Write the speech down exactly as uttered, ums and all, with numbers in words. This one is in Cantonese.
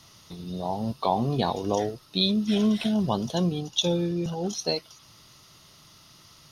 元朗港油路邊邊間雲吞麵最好食